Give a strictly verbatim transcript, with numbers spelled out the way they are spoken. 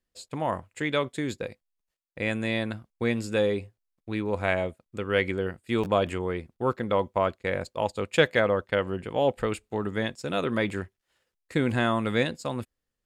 It's tomorrow, Tree Dog Tuesday. And then Wednesday, we will have the regular Fueled by Joy Working Dog podcast. Also, check out our coverage of all pro sport events and other major coonhound events on the